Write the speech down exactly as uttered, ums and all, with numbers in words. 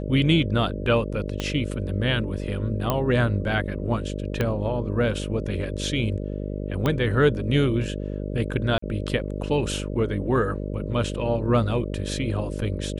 We need not doubt that the chief and the man with him now ran back at once to tell all the rest what they had seen, and when they heard the news, they could not be kept close where they were, but must all run out to see how things stood.